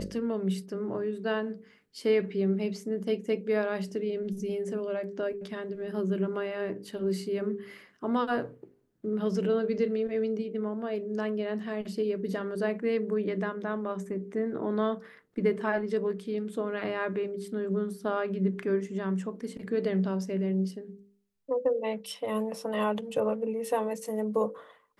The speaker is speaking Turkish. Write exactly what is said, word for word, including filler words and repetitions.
araştırmamıştım. O yüzden şey yapayım, hepsini tek tek bir araştırayım, zihinsel olarak da kendimi hazırlamaya çalışayım. Ama hazırlanabilir miyim emin değilim ama elimden gelen her şeyi yapacağım. Özellikle bu Yedem'den bahsettin. Ona bir detaylıca bakayım. Sonra eğer benim için uygunsa gidip görüşeceğim. Çok teşekkür ederim tavsiyelerin için. Ne demek? Yani sana yardımcı olabildiysem ve seni bu